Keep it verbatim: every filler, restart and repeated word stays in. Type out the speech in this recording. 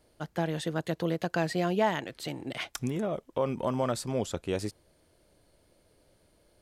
tarjosivat ja tuli takaisin ja on jäänyt sinne. Ja on, on monessa muussakin ja siis